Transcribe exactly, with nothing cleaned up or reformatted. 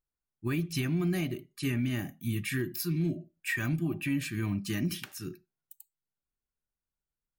为节目内的界面以至字幕全部均使用简体字。